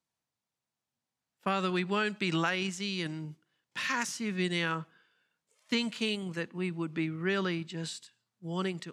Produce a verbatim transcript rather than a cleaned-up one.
Father, we won't be lazy and passive in our thinking, that we would be really just wanting to